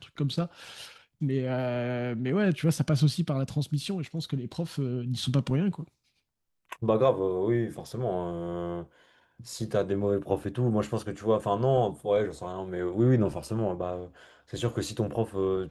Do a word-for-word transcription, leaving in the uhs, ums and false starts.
truc comme ça. Mais, euh, mais ouais, tu vois, ça passe aussi par la transmission et je pense que les profs euh, n'y sont pas pour rien, quoi. Bah grave, euh, oui, forcément. euh, Si t'as des mauvais profs et tout, moi je pense que tu vois, enfin non, ouais, j'en sais rien, mais euh, oui, oui, non, forcément. Bah, euh, c'est sûr que si ton prof, euh,